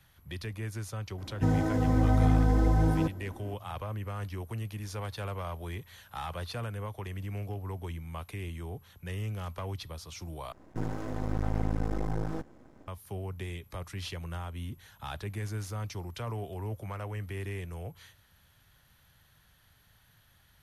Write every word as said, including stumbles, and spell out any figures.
bitegeezezza nti obutali bwekanya mu maka buviiriddeko abaami bangi okunyigiriza bakyala baabwe, abakyala ne bakola emirimu ng'obulogoyi mu maka eyo naye nga mpawo kibasasulwa. Fode Patricia Munabi ategeezezza nti olutalo olw'okumalawo embeera eno